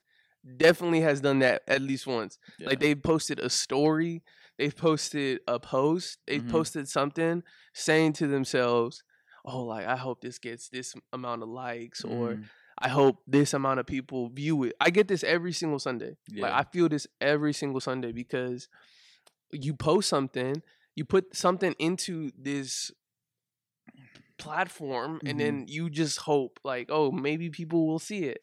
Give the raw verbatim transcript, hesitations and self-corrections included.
definitely has done that at least once. Yeah. Like they posted a story, they've posted a post, they've mm-hmm. posted something saying to themselves, oh, like, I hope this gets this amount of likes mm. or I hope this amount of people view it. I get this every single Sunday. Yeah. Like I feel this every single Sunday because you post something, you put something into this platform mm-hmm. and then you just hope like, oh, maybe people will see it.